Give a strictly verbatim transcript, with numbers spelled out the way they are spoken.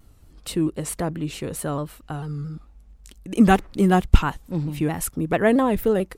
to establish yourself um, in that in that path, mm-hmm. if you ask me. But right now, I feel like